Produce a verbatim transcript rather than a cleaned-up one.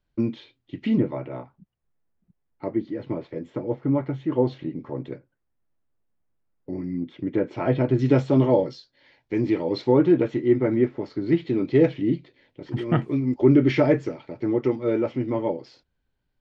Und die Biene war da. Habe ich erstmal das Fenster aufgemacht, dass sie rausfliegen konnte. Und mit der Zeit hatte sie das dann raus. Wenn sie raus wollte, dass sie eben bei mir vors Gesicht hin und her fliegt, dass sie uns im Grunde Bescheid sagt, nach dem Motto, äh, lass mich mal raus.